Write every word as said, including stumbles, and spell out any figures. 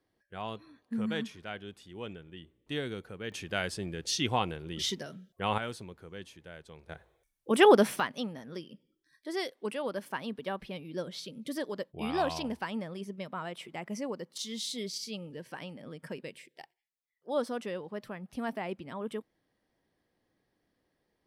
然后可被取代就是提问能力、嗯、第二个可被取代是你的企划能力。是的。然后还有什么可被取代的状态？我觉得我的反应能力，就是我觉得我的反应比较偏娱乐性，就是我的娱乐性的反应能力是没有办法被取代、wow. 可是我的知识性的反应能力可以被取代。我有时候觉得我会突然天外飞来一笔，然后我就觉得